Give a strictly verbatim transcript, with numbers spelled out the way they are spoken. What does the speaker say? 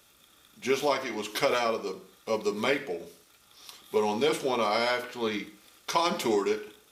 just like it was cut out of the of the maple. But on this one I actually contoured it